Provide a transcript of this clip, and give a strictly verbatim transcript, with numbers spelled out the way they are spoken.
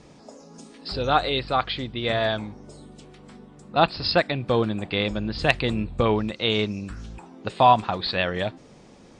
So that is actually the um, that's the second bone in the game, and the second bone in the farmhouse area.